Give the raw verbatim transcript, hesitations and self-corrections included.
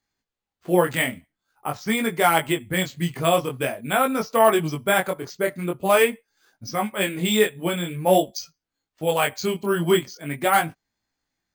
for a game. I've seen a guy get benched because of that. Not in the start, he was a backup expecting to play, and some and he had went in molt for like two, three weeks, and the guy